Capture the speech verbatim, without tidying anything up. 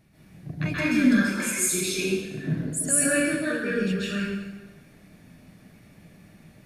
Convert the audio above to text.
I do not like sushi, so I did not really enjoy